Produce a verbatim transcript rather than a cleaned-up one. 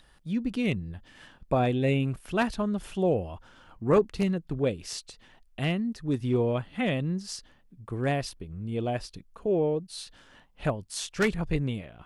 You begin by laying flat on the floor, roped in at the waist, and with your hands grasping the elastic cords held straight up in the air.